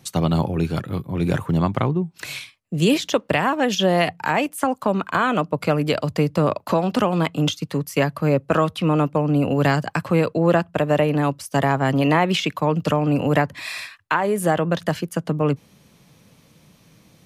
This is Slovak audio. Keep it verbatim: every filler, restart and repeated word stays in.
stavaného oligar- oligarchu. Nemám pravdu? Vieš čo, práve, že aj celkom áno, pokiaľ ide o tieto kontrolné inštitúcie, ako je protimonopolný úrad, ako je úrad pre verejné obstarávanie, najvyšší kontrolný úrad. Aj za Roberta Fica to boli